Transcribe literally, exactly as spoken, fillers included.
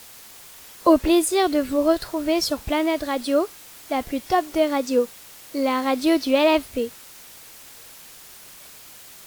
Au plaisir de vous retrouver sur Planète Radio, la plus top des radios, la radio du L F P.